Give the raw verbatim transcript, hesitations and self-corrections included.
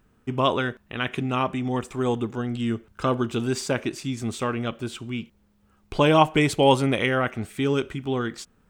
Butler, and I could not be more thrilled to bring you coverage of this second season starting up this week. Playoff baseball is in the air. I can feel it. People are excited.